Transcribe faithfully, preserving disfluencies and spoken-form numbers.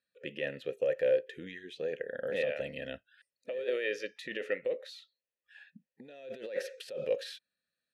begins with like a two years later or yeah. something, you know. Oh, is it two different books? No, they're like sub books.